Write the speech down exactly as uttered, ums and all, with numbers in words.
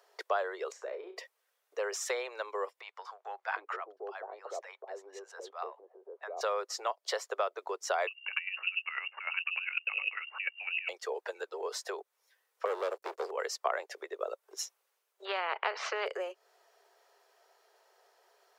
to buy real estate, there are the same number of people who go bankrupt by real estate businesses as well. And so it's not just about the good side to open the doors to for a lot of people who are aspiring to be developers. Yeah, absolutely.